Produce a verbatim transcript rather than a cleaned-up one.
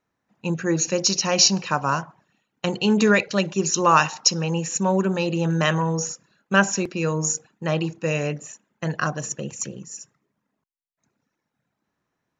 improves vegetation cover, and indirectly gives life to many small to medium mammals, marsupials, native birds, and other species.